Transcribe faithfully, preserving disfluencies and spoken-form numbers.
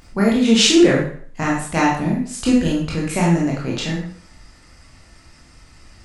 "Where did you shoot her?" asked Abner, stooping to examine the creature.